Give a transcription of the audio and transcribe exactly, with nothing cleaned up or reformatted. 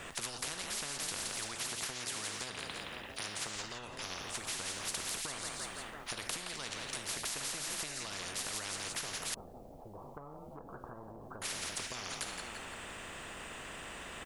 The volcanic sandstone in which the trees were embedded, and from the lower part of which they must have sprung, had accumulated in successive thin layers around their trunks, and the stones that retained the impression of the bark.